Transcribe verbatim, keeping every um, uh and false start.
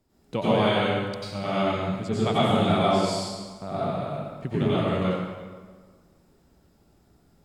dot io um, is a platform that allows uh, people to learn about